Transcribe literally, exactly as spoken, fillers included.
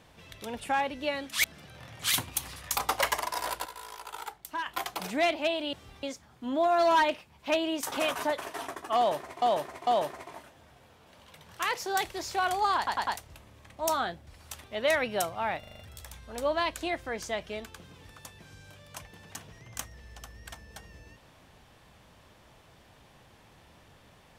I'm gonna try it again. Ha! Dread Hades. More like Hades can't touch. Oh, oh, oh. I actually like this shot a lot. Hold on. Yeah, there we go. All right. I'm gonna go back here for a second.